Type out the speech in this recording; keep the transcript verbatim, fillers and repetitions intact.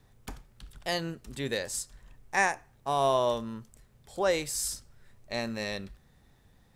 and do this at um place, and then